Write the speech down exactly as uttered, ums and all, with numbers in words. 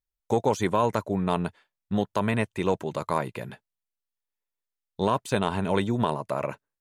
Kokosi valtakunnan, mutta menetti lopulta kaiken. Lapsena hän oli jumalatar,